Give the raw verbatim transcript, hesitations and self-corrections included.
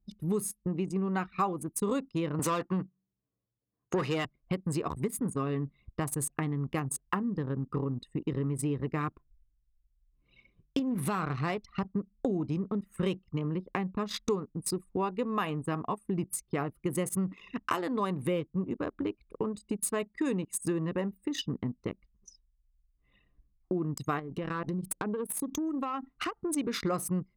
nicht wussten, wie sie nun nach Hause zurückkehren sollten. Woher hätten sie auch wissen sollen, dass es einen ganz anderen Grund für ihre Misere gab? In Wahrheit hatten Odin und Frigg nämlich ein paar Stunden zuvor gemeinsam auf Litzkjalf gesessen, alle neun Welten überblickt und die zwei Königssöhne beim Fischen entdeckt. Und weil gerade nichts anderes zu tun war, hatten sie beschlossen,